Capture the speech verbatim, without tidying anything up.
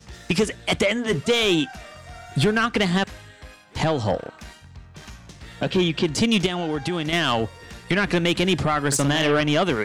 Because at the end of the day, you're not going to have hellhole. Okay, you continue down what we're doing now, you're not going to make any progress on that or any other